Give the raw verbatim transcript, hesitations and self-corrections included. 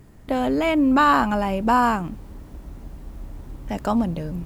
เดินเล่นบ้างอะไรบ้างแต่ก็เหมือนเดิม